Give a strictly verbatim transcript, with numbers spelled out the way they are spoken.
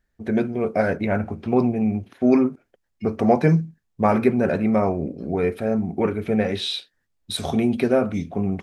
كنت مدمن آه، يعني كنت مدمن فول بالطماطم مع الجبنة القديمة و- وفاهم ورغيفين عيش سخنين كده بيكون